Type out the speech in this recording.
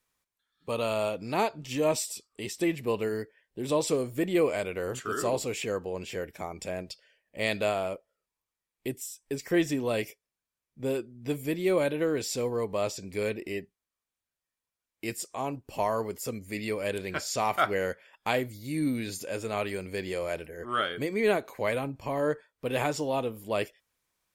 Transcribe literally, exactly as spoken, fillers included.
But uh, not just a stage builder, there's also a video editor True. That's also shareable in shared content. And uh, it's it's crazy, like, the the video editor is so robust and good, it it's on par with some video editing software I've used as an audio and video editor. Right. Maybe not quite on par, but it has a lot of, like,